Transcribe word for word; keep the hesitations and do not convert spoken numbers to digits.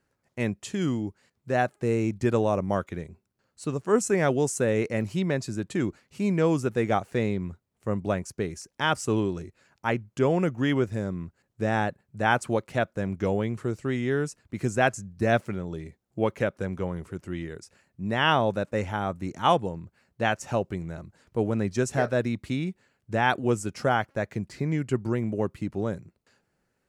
and two, that they did a lot of marketing. So the first thing I will say, and he mentions it too, he knows that they got fame from Blank Space. Absolutely. I don't agree with him that that's what kept them going for three years, because that's definitely what kept them going for three years. Now that they have the album, that's helping them. But when they just had yeah. that E P, that was the track that continued to bring more people in.